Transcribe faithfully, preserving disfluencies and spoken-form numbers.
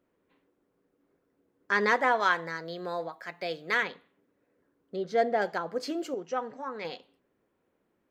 あなたは何も分かっていない。你真的搞不清楚状况诶。